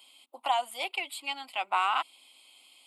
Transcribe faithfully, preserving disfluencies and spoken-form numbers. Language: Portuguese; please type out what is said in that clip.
o prazer que eu tinha no trabalho